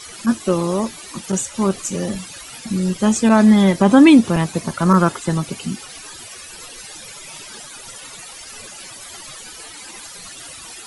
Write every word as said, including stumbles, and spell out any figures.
あと、あとスポーツ。うん、私はね、バドミントンやってたかな、学生の時に。